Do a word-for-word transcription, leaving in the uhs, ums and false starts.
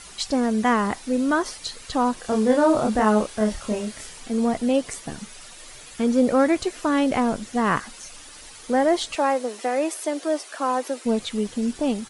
understand that, we must talk a little about earthquakes and what makes them. And in order to find out that, let us try the very simplest cause of which we can think.